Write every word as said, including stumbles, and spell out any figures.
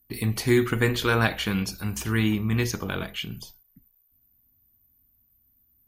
in two provincial elections and three municipal elections.